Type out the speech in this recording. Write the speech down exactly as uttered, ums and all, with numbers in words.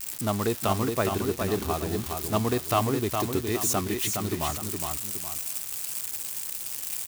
നമ്മുടെ തമിഴ് പൈതൃകത്തിന്റെ ഭാഗവും നമ്മുടെ തമിഴ് വ്യക്തിത്വത്തെ സംരക്ഷിക്കുന്നതുമാണ്.